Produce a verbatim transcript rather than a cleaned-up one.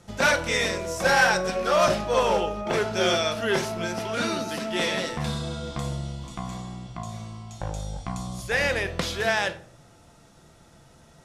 Stuck inside the North Pole with the Christmas blues again. Santa tried